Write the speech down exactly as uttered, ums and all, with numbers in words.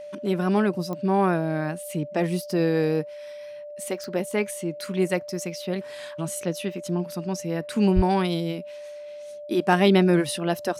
Et vraiment le consentement, heu, c'est pas juste, heu, sexe ou pas sexe, c'est tous les actes sexuels. J'insiste là-dessus, effectivement, le consentement, c'est à tout moment et et pareil même, heu, sur l'after